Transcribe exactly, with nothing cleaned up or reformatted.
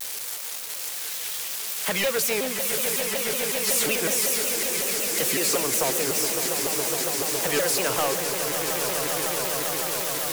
Have you ever seen sweetness diffuse someone's saltiness? Have you ever seen a hug